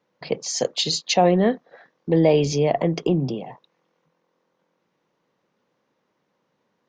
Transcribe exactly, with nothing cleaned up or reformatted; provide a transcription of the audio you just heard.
markets such as China, Malaysia and India.